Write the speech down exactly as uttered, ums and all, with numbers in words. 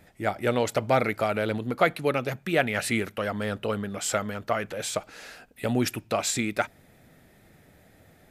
ja, ja nousta barrikaadeille, mutta me kaikki voidaan tehdä pieniä siirtoja meidän toiminnassa ja meidän taiteessa ja muistuttaa siitä.